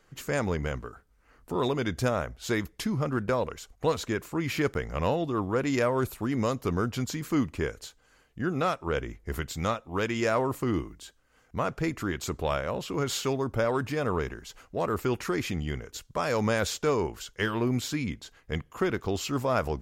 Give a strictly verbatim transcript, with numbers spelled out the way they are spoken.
Which family member? For a limited time, save two hundred dollars, plus get free shipping on all their Ready Hour three-month emergency food kits. You're not ready if it's not Ready Hour Foods. My Patriot Supply also has solar power generators, water filtration units, biomass stoves, heirloom seeds, and critical survival